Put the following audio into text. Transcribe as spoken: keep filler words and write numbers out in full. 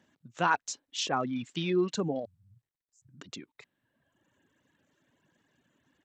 "That shall ye feel to morn," said the Duke.